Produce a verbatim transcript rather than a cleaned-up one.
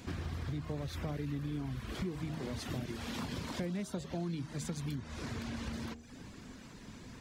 vi povas fari nenion, kio vi povas fari. Kaj ne estas oni, estas vi.